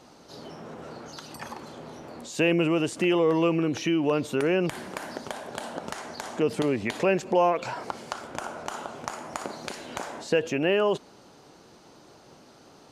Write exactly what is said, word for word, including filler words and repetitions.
Same as with a steel or aluminum shoe. Once they're in, go through with your clinch block, set your nails.